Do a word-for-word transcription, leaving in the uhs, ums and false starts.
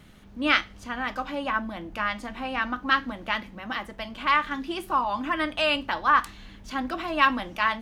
เนี่ยฉันก็พยายามเหมือนกันฉันพยายามมากๆเหมือนกันถึงแม้มันอาจจะเป็นแค่ครั้งที่สองเท่านั้นเองแต่ว่าฉันก็พยายามเหมือนกัน